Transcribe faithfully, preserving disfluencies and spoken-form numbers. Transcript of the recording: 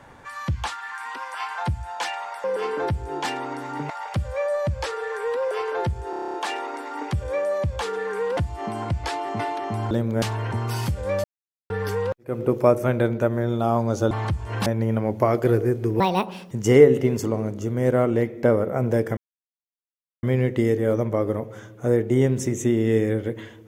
Welcome to Pathfinder Tamil. நான் அவங்க சொல் இன்றைக்கி நம்ம பார்க்குறது துபாயில் ஜேஎல்டின்னு சொல்லுவாங்க, ஜுமேரா லேக் டவர், அந்த கம்யூனிட்டி ஏரியாவை தான் பார்க்குறோம். அது டிஎம்சிசி